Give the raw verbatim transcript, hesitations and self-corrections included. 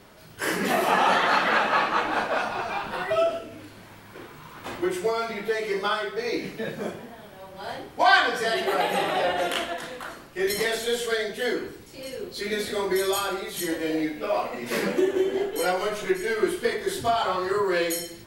Which one do you think it might be? I don't know, one? One, exactly right. Can you guess this ring too? Two. See, this is going to be a lot easier than you thought. What I want you to do is pick a spot on your ring